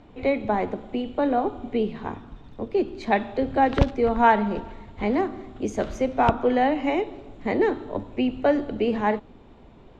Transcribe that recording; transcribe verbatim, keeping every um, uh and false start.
by the people of Bihar. Okay, Chhath का जो त्योहार है है ना, ये सबसे पॉपुलर है है ना, और पीपल बिहार